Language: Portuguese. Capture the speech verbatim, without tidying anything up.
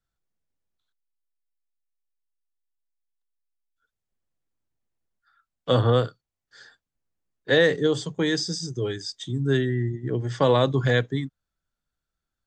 Aham. É, eu só conheço esses dois, Tinder e eu ouvi falar do Happn.